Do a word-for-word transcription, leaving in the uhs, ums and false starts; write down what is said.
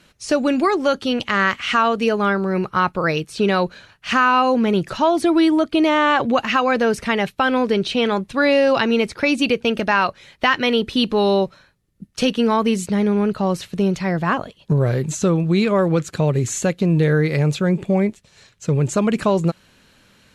So when we're looking at how the alarm room operates, you know, how many calls are we looking at? What, how are those kind of funneled and channeled through? I mean, it's crazy to think about that many people taking all these nine one one calls for the entire valley. Right. So we are what's called a secondary answering point. So when somebody calls